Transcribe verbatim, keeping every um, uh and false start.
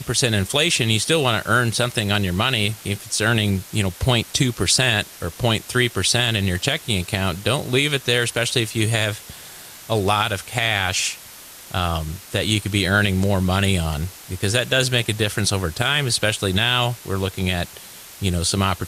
percent inflation, you still want to earn something on your money. If it's earning, you know, zero point two percent or zero point three percent in your checking account, don't leave it there, especially if you have a lot of cash um, that you could be earning more money on, because that does make a difference over time, especially now. We're looking at, you know, some opportunities